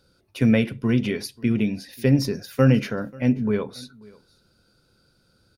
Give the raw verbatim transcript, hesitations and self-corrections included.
to make bridges, buildings, fences, furniture, and wheels.